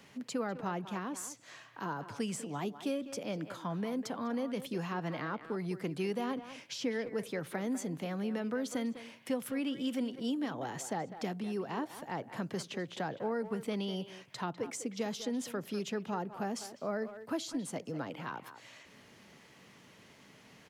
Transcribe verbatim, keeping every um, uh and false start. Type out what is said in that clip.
to our podcasts. Uh, please like it and comment on it if you have an app where you can do that. Share it with your friends and family members, and feel free to even email us at w f at compass church dot org with any topic suggestions for future podcasts or questions that you might have.